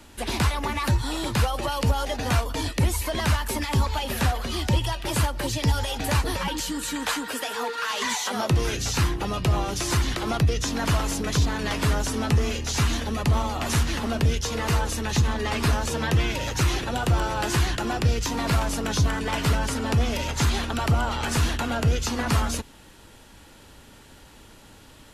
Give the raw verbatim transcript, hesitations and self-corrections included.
I don't wanna row, row, row the boat. Wrist full of rocks and I hope I float. Big up yourself cause you know they don't. I chew, chew, chew cause they hope I show. I'm a bitch, I'm a boss. I'm a bitch and a boss, I'ma shine like glass. I'm a bitch, I'm a boss. I'm a bitch and a boss, I'ma shine like glass. I'm a bitch, I'm a boss. I'm a bitch and a boss, I'ma shine like glass. I'm a bitch, I'm a boss. I'm a bitch and a boss.